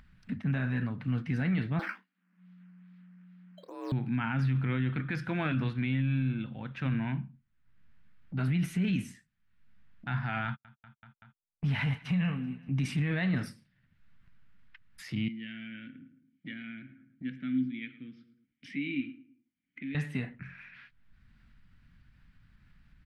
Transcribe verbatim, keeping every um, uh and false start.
que tendrá de no, unos diez años, ¿va? O más, yo creo. Yo creo que es como del dos mil ocho, ¿no? dos mil seis. Ajá. Ya, ya tiene diecinueve años. Sí, ya, ya, ya estamos viejos. Sí. Qué bestia.